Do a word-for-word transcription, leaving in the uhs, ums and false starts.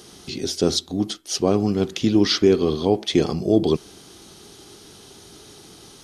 ist das gut zweihundert Kilo schwere Raubtier am Oberen